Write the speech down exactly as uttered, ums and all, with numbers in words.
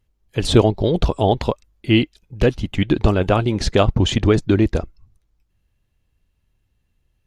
Elle se rencontre entre et d'altitude dans la Darling Scarp au sud-ouest de l'État.